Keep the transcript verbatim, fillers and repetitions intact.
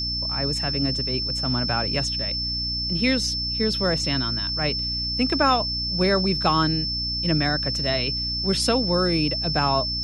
I was having a debate with someone about it yesterday. And here's here's where I stand on that, right? Think about where we've gone in America today. We're so worried about